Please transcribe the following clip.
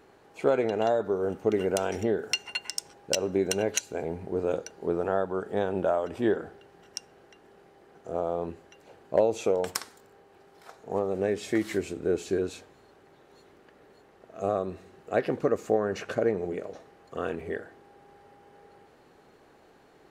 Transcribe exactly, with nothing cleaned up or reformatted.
threading an arbor and putting it on here. That'll be the next thing with a with an arbor end out here. Um, also, one of the nice features of this is um, I can put a four inch cutting wheel on here.